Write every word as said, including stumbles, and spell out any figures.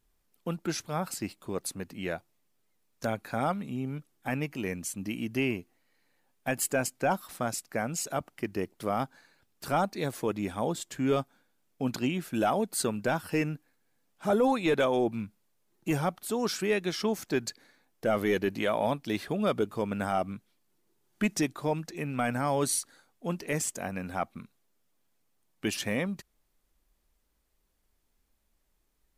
und besprach sich kurz mit ihr. Da kam ihm eine glänzende Idee. Als das Dach fast ganz abgedeckt war, trat er vor die Haustür und rief laut zum Dach hin: »Hallo, ihr da oben! Ihr habt so schwer geschuftet, da werdet ihr ordentlich Hunger bekommen haben. Bitte kommt in mein Haus und esst einen Happen.« Beschämt